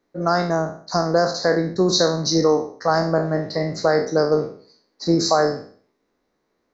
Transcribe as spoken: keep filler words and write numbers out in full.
nine, turn left heading two seven zero, climb and maintain flight level three five.